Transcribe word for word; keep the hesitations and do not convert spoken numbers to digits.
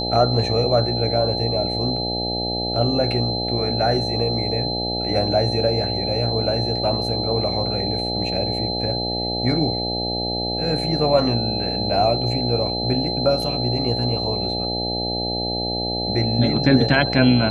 قعدنا شويه وبعدين رجعنا تاني على الفندق. قال لك انتوا اللي عايز ينام ينام، يعني اللي عايز يريح يريح، واللي عايز يطلع مثلا جولة حرة يلف مش عارف ايه بتاع يروح. آه، في طبعا ال- اللي قعدوا في اللي راح بالليل بقى صاحبي، دنيا تانية خالص بقى بالليل. الاوتيل بتاعك كان